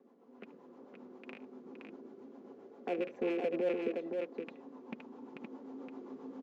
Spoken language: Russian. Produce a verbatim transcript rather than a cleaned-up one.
Александр Бертич.